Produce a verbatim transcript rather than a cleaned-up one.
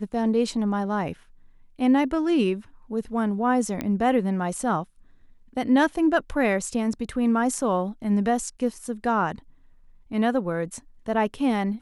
the foundation of my life, and I believe, with one wiser and better than myself, that nothing but prayer stands between my soul and the best gifts of God. In other words, that I can